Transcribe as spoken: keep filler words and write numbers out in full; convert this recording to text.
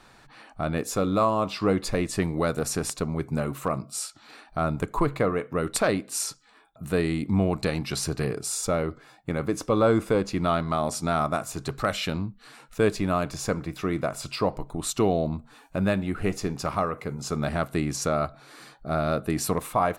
And it's a large rotating weather system with no fronts. And the quicker it rotates, the more dangerous it is. So, you know, if it's below thirty-nine miles an hour, that's a depression. thirty-nine to seventy-three, that's a tropical storm. And then you hit into hurricanes, and they have these uh, uh, these sort of five